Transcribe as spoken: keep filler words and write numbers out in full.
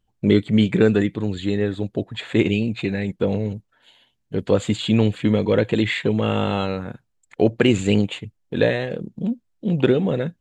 meio que migrando ali por uns gêneros um pouco diferentes, né? Então, eu tô assistindo um filme agora que ele chama O Presente. Ele é um, um drama, né?